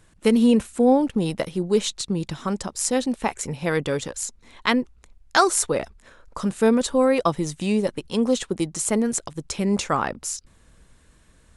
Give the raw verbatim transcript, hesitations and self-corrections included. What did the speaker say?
Then he informed me that he wished me to hunt up certain facts in Herodotus and elsewhere, confirmatory of his view that the English were the descendants of the Ten Tribes.